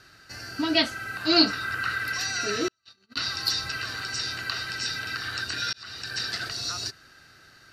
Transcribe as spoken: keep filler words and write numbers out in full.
Come on, guys. Mm.